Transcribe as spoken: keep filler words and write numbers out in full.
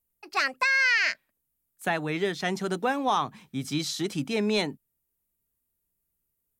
长大。在微热山丘的官网以及实体店面